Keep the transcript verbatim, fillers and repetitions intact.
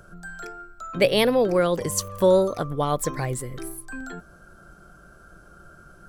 The animal world is full of wild surprises.